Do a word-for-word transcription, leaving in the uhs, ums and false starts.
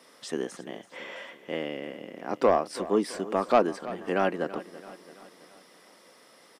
してですね、えー、あとはすごいスーパーカーですよね、フェラーリだと。